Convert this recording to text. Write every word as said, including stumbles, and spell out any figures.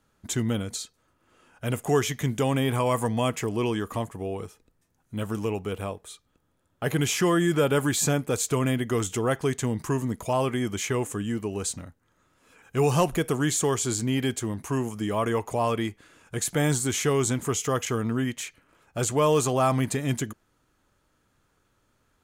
two minutes. And of course, you can donate however much or little you're comfortable with. And every little bit helps. I can assure you that every cent that's donated goes directly to improving the quality of the show for you, the listener. It will help get the resources needed to improve the audio quality, expands the show's infrastructure and reach, as well as allow me to integrate